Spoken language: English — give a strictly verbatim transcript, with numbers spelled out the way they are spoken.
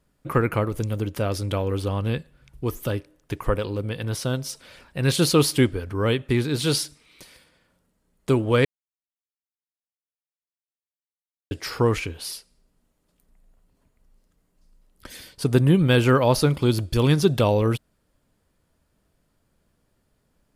credit card with another thousand dollars on it with like the credit limit in a sense. And it's just so stupid, right? Because it's just the way atrocious. So the new measure also includes billions of dollars